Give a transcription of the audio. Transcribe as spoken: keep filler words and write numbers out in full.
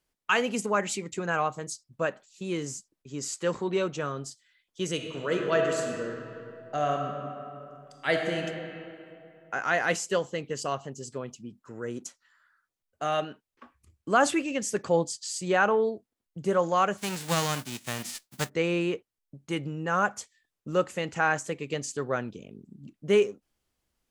I think he's the wide receiver two in that offense, but he is he's still Julio Jones. He's a great wide receiver. Um, I think I, I still think this offense is going to be great. Um, last week against the Colts, Seattle did a lot of things well on defense, but they did not look fantastic against the run game. They